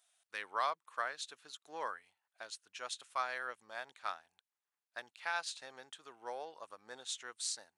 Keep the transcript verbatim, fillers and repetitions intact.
They rob Christ of his glory as the justifier of mankind and cast him into the role of a minister of sin.